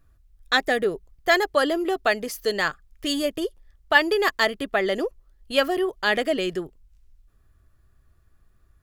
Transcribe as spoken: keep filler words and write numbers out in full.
అతడు తన పొలంలో పండిస్తున్న తియ్యటి, పండిన అరటిపళ్ళను ఎవరూ అడగలేదు.